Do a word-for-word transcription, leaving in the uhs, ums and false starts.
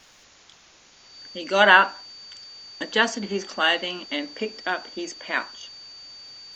He got up, adjusted his clothing, and picked up his pouch.